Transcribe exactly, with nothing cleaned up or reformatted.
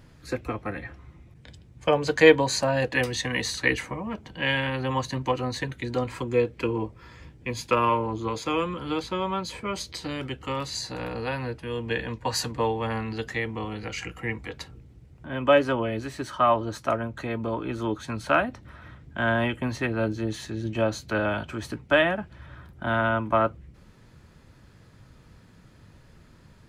sätta på det. From the cable side, everything is straightforward. Uh, the most important thing is don't forget to install those, those elements first, uh, because uh, then it will be impossible when the cable is actually crimped. And by the way, this is how the starting cable is looks inside. Uh, you can see that this is just a twisted pair, uh, but